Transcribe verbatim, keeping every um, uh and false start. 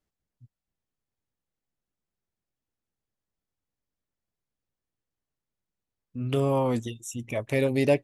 No, Jessica, pero mira